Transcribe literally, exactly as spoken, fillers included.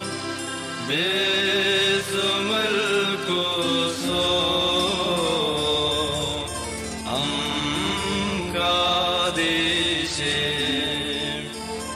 बेसुमल को सो हम का देशे